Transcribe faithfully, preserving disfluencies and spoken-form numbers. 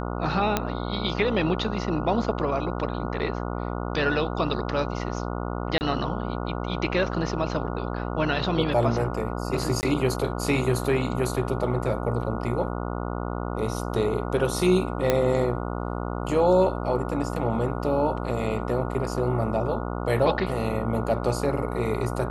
Ajá, y, y créeme, muchos dicen, vamos a probarlo por el interés, pero luego cuando lo pruebas dices, ya no, ¿no? Y, y, y te quedas con ese mal sabor de boca. Bueno, eso a mí totalmente. me pasa. Sí, sí, sí, yo estoy, sí, yo estoy, yo estoy totalmente de acuerdo contigo. Este, pero sí, eh, yo ahorita en este momento eh, tengo que ir a hacer un mandado, pero okay. eh, me encantó hacer eh, esta